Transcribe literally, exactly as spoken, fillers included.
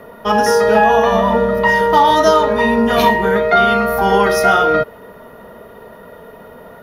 on the stove, although we know we're in for some